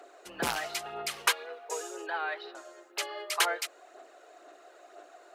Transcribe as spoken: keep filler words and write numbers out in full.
Nice, boy, you nice. Hard.